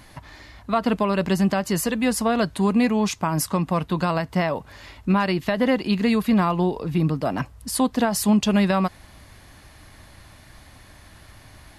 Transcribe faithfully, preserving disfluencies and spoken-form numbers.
Vaterpolo reprezentacija Srbije osvojila turnir u španskom Portugaleteu. Murray i Federer igraju u finalu Wimbledona. Sutra sunčano i veoma